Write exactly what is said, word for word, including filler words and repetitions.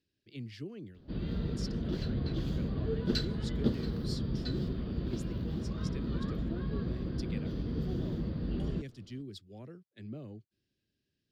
enjoying your life instead of trying to live a life. Here's good news. TrueGreen is the easiest and most affordable way to get a beautiful lawn. All you have to do is water and mow